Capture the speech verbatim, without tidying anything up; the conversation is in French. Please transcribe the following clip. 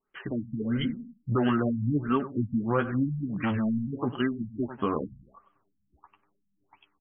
celui dont la maison est voisine d'une entreprise de transport.